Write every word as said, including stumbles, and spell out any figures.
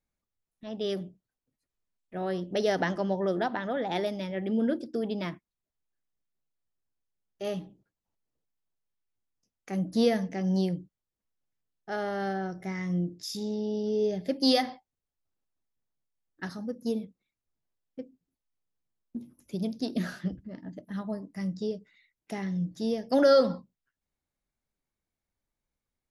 Hai điều. Rồi bây giờ bạn còn một lượt đó, bạn đố lẹ lên nè, rồi đi mua nước cho tôi đi nè. Ok. Càng chia càng nhiều. Ờ, càng chia phép chia. À không, phép chia phép... thì nhân chia. Không, càng chia càng chia con đường.